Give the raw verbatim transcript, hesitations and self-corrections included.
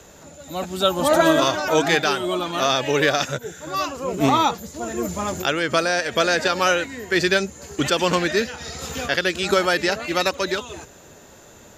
আমাৰ পূজাৰ বস্তু ওকে ডান বঢ়িয়া আৰু এফালে এফালে আছে আমাৰ প্ৰেচিডেণ্ট উদযাপন সমিতিৰ এখেতে কি কয় বা এতিয়া কিবা এটা কৈ দিয়ক